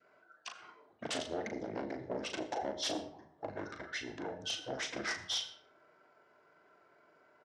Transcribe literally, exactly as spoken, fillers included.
It is not the London Oyster Council and their connections and grounds or stations.